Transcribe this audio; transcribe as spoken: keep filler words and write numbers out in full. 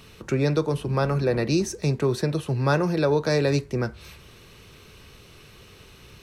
obstruyendo con sus manos la nariz e introduciendo sus manos en la boca de la víctima.